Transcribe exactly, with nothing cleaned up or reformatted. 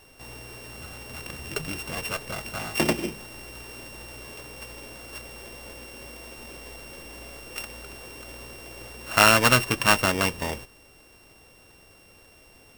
Tá, tá, tá, tá. Ah, what else could cause that light bulb?